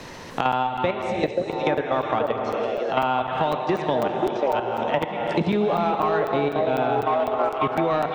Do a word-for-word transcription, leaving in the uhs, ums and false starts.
Uh, Banksy is putting together our project uh, called Dismal Land. Uh, and if you, if you uh, are a, uh, if you are